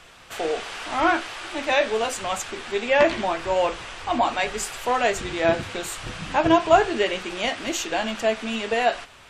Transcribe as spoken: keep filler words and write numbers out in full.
four. Alright, okay, well that's a nice quick video. My god, I might make this Friday's video because I haven't uploaded anything yet, and this should only take me about